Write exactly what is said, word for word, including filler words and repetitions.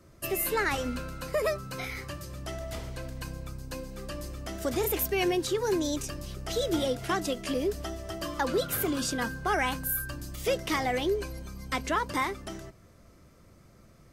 The slime. For this experiment, you will need P V A project glue, a weak solution of borax, food coloring, a dropper,